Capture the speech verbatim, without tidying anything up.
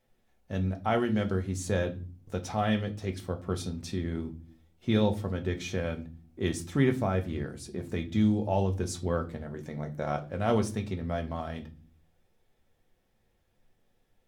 And I remember he said the time it takes for a person to heal from addiction is three to five years if they do all of this work and everything like that. And I was thinking in my mind,